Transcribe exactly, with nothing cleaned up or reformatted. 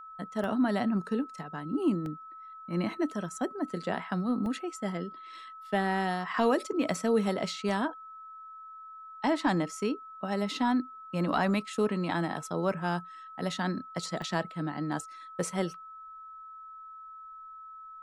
ترى هم لأنهم كلهم تعبانين، يعني إحنا ترى صدمة الجائحة مو مو شيء سهل. فحاولت إني أسوي هالأشياء علشان نفسي وعلشان يعني وآي ميك شور إني أنا أصورها علشان أشاركها مع الناس. بس هل